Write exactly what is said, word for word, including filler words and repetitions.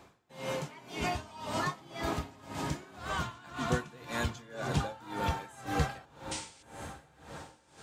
Happy birthday, Andrea. I love you.